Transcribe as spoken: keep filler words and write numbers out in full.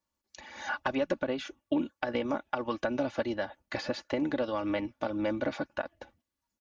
Aviat apareix un edema al voltant de la ferida, que s'estén gradualment pel membre afectat.